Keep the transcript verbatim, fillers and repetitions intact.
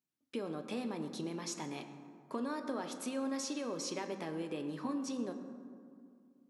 表のテーマに決めましたね。この後は必要な資料を調べた上で日本人の